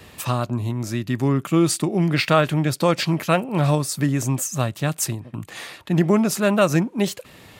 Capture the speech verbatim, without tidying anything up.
Faden hing sie, die wohl größte Umgestaltung des deutschen Krankenhauswesens seit Jahrzehnten. Denn die Bundesländer sind nicht